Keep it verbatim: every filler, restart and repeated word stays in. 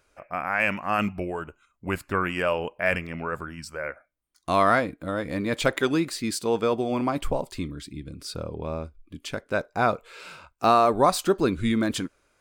I am on board with Gurriel, adding him wherever he's there. All right, all right. And yeah, check your leagues. He's still available in one of my twelve-teamers even, so uh, do check that out. Uh, Ross Stripling, who you mentioned,